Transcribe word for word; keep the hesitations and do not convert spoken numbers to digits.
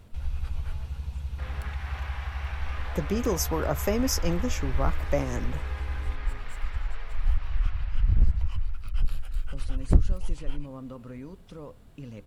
The Beatles were a famous English rock band. Poštovani slušalci, želimo vam dobro jutro i lep